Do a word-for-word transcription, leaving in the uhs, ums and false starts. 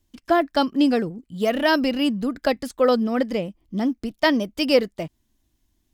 ಫ್ಲಿಪ್‌ಕಾರ್ಟ್ ಕಂಪ್ನಿಗಳು ಯರ್ರಾಬಿರ್ರಿ ದುಡ್ಡ್ ಕಟ್ಟಿಸ್ಕೊಳೋದ್ ನೋಡುದ್ರೆ ನಂಗ್ ಪಿತ್ತ ನೆತ್ತಿಗೇರುತ್ತೆ.